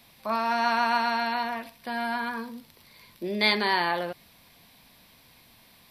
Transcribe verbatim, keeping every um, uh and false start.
pártán nem áll